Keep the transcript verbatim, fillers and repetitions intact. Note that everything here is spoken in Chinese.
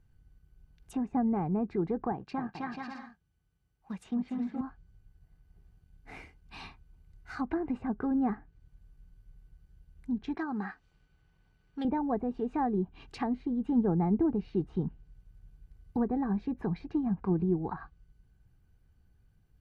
就像奶奶拄着拐杖，我轻轻说：“好棒的小姑娘。你知道吗？每当我在学校里尝试一件有难度的事情，我的老师总是这样鼓励我。